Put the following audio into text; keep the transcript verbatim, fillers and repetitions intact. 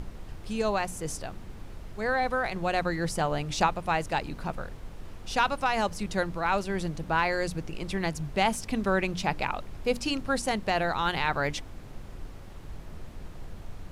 P O S system. Wherever and whatever you're selling, Shopify's got you covered. Shopify helps you turn browsers into buyers with the internet's best converting checkout, fifteen percent better on average.